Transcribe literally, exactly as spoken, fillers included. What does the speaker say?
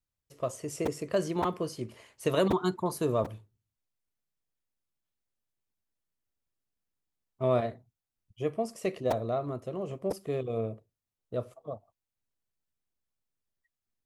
pas. C'est c'est- c'est quasiment impossible. C'est vraiment inconcevable. Ouais. Je pense que c'est clair là maintenant. Je pense que euh, il y a...